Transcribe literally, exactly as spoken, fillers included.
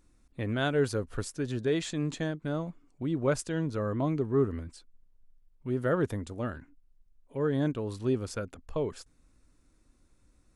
In matters of prestidigitation, Champnell, we Westerns are among the rudiments. We have everything to learn. Orientals leave us at the post.